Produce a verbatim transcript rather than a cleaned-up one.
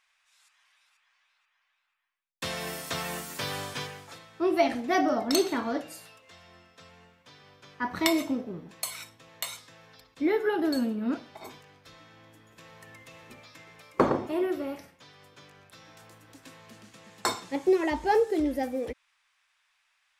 On verse d'abord les carottes, après les concombres, le blanc de l'oignon et le vert. Maintenant la pomme que nous avons